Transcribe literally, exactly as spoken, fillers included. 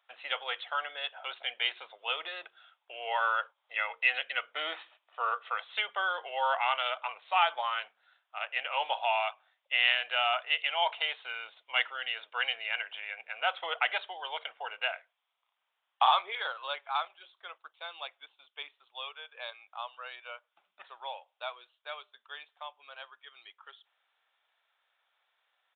N C double A tournament hosting bases loaded, or you know, in in a booth for, for a super, or on a on the sideline uh, in Omaha. And uh, in, in all cases, Mike Rooney is bringing the energy, and, and that's what I guess what we're looking for today. I'm here. Like, I'm just gonna pretend like this is bases loaded, and I'm ready to to roll. That was that was the greatest compliment ever given me, Chris.